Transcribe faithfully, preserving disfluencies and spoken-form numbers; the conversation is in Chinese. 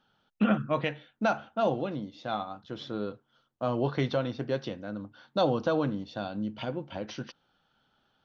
OK，那那我问你一下啊，就是呃，我可以教你一些比较简单的吗？那我再问你一下，你排不排斥？